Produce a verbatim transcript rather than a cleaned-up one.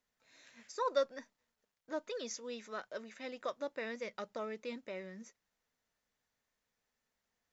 So the the thing is with uh, with helicopter parents and authoritarian parents,